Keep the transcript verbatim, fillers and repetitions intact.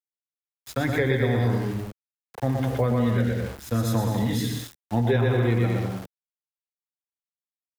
cinq allée d'Anjou, trente-trois mille cinq cent dix, Andernos-les-Bains.